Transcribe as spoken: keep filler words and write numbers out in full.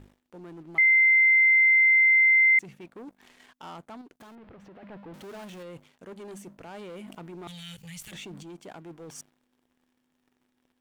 spomenúť ma Pacifiku a tam, tam je proste taká kultúra, že rodina si praje, aby mal najstaršie dieťa, aby bol